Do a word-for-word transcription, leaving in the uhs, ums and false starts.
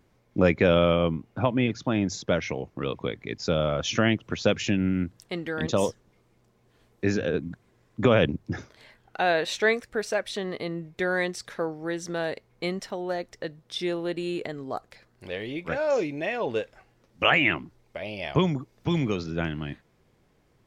Like, um, help me explain special real quick. It's uh, strength, perception, endurance. Intel- is uh, go ahead. Uh, strength, perception, endurance, charisma, intellect, agility, and luck. There you go. Right. You nailed it. Bam. Bam. Boom. Boom goes the dynamite.